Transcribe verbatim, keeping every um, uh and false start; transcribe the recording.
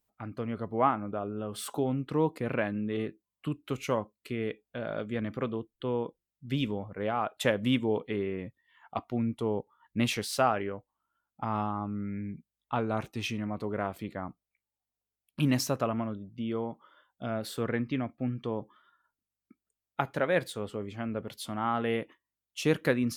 Antonio Capuano dallo scontro che rende tutto ciò che eh, viene prodotto vivo, reale, cioè vivo e appunto necessario a, um, all'arte cinematografica. Innestata la mano di Dio, uh, Sorrentino appunto attraverso la sua vicenda personale cerca di